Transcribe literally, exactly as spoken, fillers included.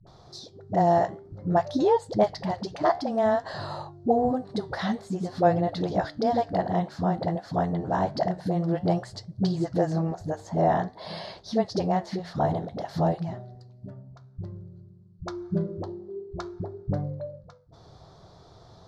äh, markierst, at Kathi Kattinger, und du kannst diese Folge natürlich auch direkt an einen Freund, eine Freundin weiterempfehlen, wo du denkst, diese Person muss das hören. Ich wünsche dir ganz viel Freude mit der Folge.